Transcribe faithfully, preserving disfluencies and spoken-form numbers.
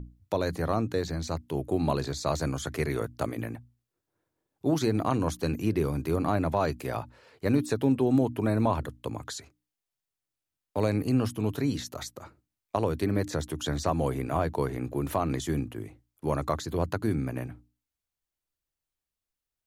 Paletin ranteeseen sattuu kummallisessa asennossa kirjoittaminen. Uusien annosten ideointi on aina vaikeaa, ja nyt se tuntuu muuttuneen mahdottomaksi. Olen innostunut riistasta. Aloitin metsästyksen samoihin aikoihin kuin Fanny syntyi, vuonna kaksituhattakymmenen.